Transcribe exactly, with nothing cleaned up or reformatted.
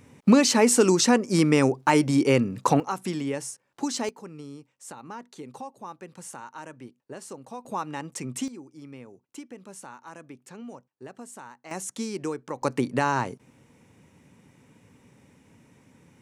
เมื่อใช้โซลูชันอีเมล ไอ ดี เอ็น ของ Affilius ผู้ใช้คนนี้สามารถเขียนข้อความเป็นภาษาอาหรับิกและส่งข้อความนั้นถึงที่อยู่อีเมลที่เป็นภาษาอาหรับิกทั้งหมดและภาษา เอส ซี ไอ โดยปกติได้